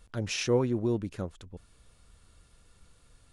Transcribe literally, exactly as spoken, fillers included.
I'm sure you will be comfortable.